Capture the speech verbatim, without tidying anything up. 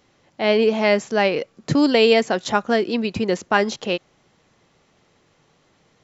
and it has like two layers of chocolate in between the sponge cake